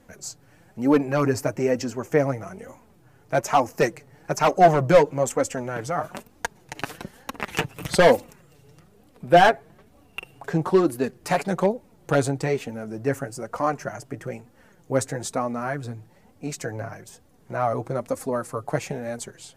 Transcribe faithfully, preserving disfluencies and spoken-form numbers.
and you wouldn't notice that the edges were failing on you. That's how thick, that's how overbuilt most Western knives are. So that concludes the technical presentation of the difference, the contrast between Western style knives and Eastern knives. Now I open up the floor for question and answers.